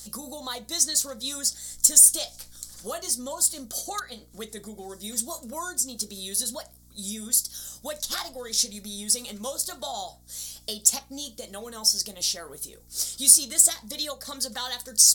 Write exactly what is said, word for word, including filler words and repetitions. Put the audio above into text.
Google My Business reviews to stick. What is most important with the Google reviews? What words need to be used? Is what used? What category should you be using? And most of all, a technique that no one else is going to share with you. You see, this video comes about after